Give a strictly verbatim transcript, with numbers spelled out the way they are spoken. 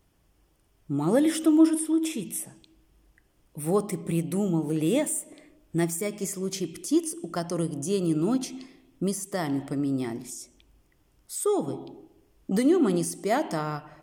Мало ли что может случиться. Вот и придумал лес на всякий случай птиц, у которых день и ночь местами поменялись. Совы. Днем они спят, а